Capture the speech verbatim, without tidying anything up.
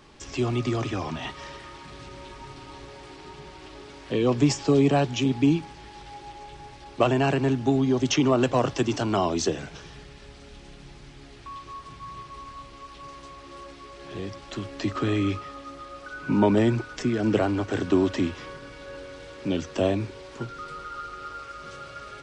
di Orione. E ho visto i raggi B balenare nel buio vicino alle porte di Tannhäuser. E tutti quei momenti andranno perduti nel tempo